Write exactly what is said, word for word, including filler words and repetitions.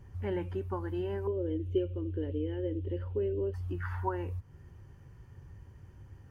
El equipo griego venció con claridad en tres juegos y fue